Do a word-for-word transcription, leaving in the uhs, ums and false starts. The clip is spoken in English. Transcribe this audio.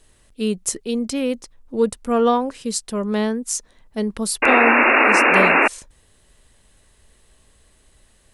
It indeed would prolong his torments and postpone his death.